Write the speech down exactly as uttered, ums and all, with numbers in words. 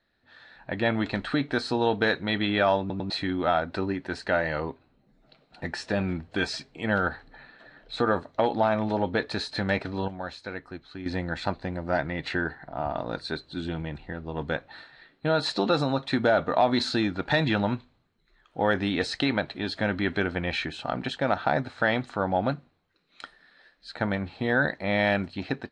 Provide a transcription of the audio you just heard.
Again, we can tweak this a little bit. Maybe I'll need to uh, delete this guy out, extend this inner sort of outline a little bit just to make it a little more aesthetically pleasing or something of that nature. Uh, let's just zoom in here a little bit. You know, it still doesn't look too bad, but obviously the pendulum or the escapement is going to be a bit of an issue. So I'm just going to hide the frame for a moment. Just come in here and you hit the